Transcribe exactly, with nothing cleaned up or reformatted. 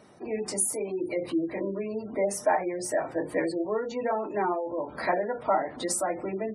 you to see if you can read this by yourself. If there's a word you don't know, we'll cut it apart, just like we've been